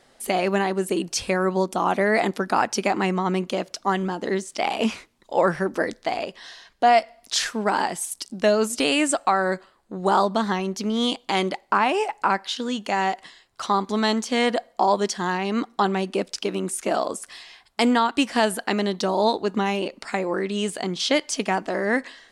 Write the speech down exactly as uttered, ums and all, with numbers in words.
say when I was a terrible daughter and forgot to get my mom a gift on Mother's Day or her birthday. But trust, those days are well behind me, and I actually get complimented all the time on my gift-giving skills. And not because I'm an adult with my priorities and shit together,